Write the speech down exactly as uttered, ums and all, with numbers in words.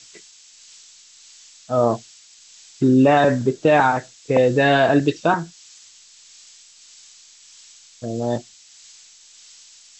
اه. اللاعب بتاعك ده قلب دفاع؟ تمام.